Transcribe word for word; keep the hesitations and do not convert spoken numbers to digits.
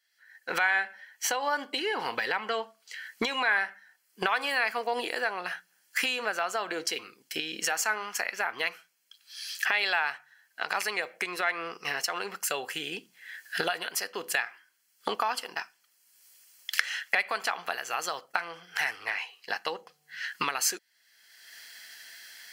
và sâu hơn tí ở khoảng bảy mươi lăm đô. Nhưng mà nói như thế này không có nghĩa rằng là khi mà giá dầu điều chỉnh thì giá xăng sẽ giảm nhanh, hay là các doanh nghiệp kinh doanh trong lĩnh vực dầu khí lợi nhuận sẽ tụt giảm. Không có chuyện đó. Cái quan trọng phải là giá dầu tăng hàng ngày là tốt, mà là sự